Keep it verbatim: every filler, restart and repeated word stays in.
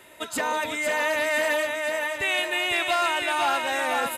चाहिए देने वाला है।